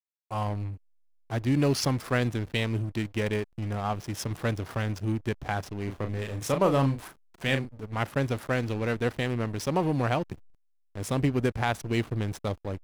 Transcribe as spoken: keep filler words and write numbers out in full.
Um, I do know some friends and family who did get it. You know, obviously some friends of friends who did pass away from it, and some of them, fam- my friends of friends or whatever, their family members, some of them were healthy, and some people did pass away from it and stuff like